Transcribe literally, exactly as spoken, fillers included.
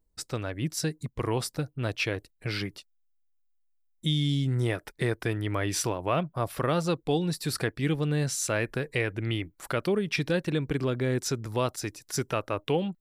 остановиться и просто начать жить. И нет, это не мои слова, а фраза, полностью скопированная с сайта AdMe, в которой читателям предлагается двадцать цитат о том,